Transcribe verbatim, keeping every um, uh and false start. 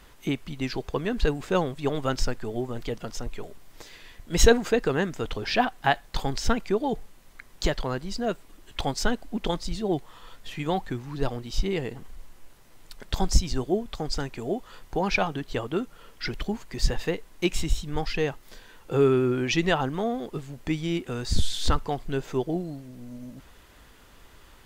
Et puis des jours premium, ça vous fait environ vingt-cinq euros, vingt-quatre vingt-cinq euros. Mais ça vous fait quand même votre chat à trente-cinq euros quatre-vingt-dix-neuf, trente-cinq ou trente-six euros, suivant que vous arrondissiez. Trente-six euros, trente-cinq euros pour un char de tier deux, je trouve que ça fait excessivement cher. Euh, généralement, vous payez euh, cinquante-neuf euros ou